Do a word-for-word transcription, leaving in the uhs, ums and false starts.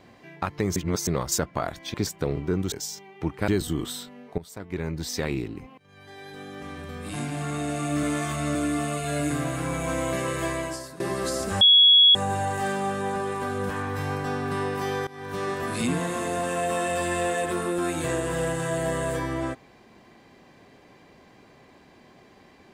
Atenção-se nossa parte que estão dando por Jesus, consagrando-se a Ele.